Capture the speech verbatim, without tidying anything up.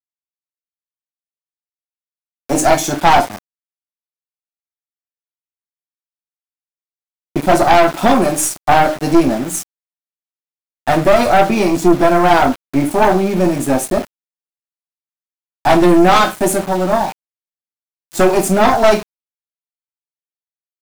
It's extra cosmic. Because our opponents are the demons, and they are beings who've been around before we even existed, and they're not physical at all. So it's not like